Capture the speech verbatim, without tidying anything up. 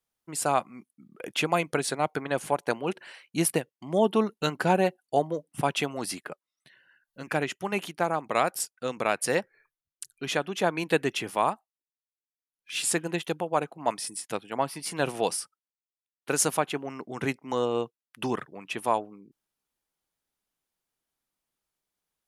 mi s-a ce m-a impresionat pe mine foarte mult este modul în care omul face muzică. În care își pune chitara în, braț, în brațe, își aduce aminte de ceva și se gândește, bă, oare cum m-am simțit atunci? M-am simțit nervos. Trebuie să facem un, un ritm dur, un ceva, un...